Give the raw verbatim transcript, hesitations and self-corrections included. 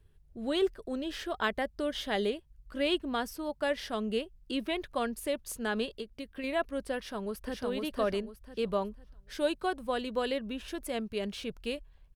Wilk ঊনিশশো আটাত্তর সালে ক্রেইগ মাসুওকার সঙ্গে ইভেন্ট কনসেপ্টস নামে একটি ক্রীড়া প্রচার সংস্থা তৈরি করেন এবং সৈকত ভলিবলের বিশ্ব চ্যাম্পিয়নশিপকে